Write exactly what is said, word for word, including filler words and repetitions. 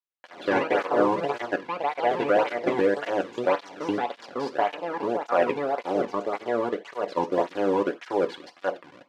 choice was